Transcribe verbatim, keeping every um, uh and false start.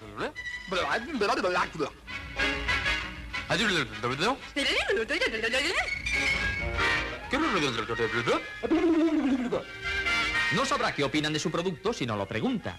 No sabrá qué opinan de su producto si no lo pregunta.